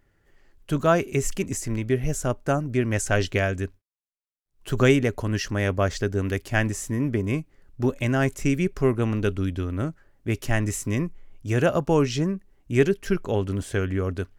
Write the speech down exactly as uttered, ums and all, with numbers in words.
Tugay Eskin isimli bir hesaptan bir mesaj geldi. Tugay ile konuşmaya başladığımda kendisinin beni bu N I T V programında duyduğunu ve kendisinin yarı aborjin, yarı Türk olduğunu söylüyordu.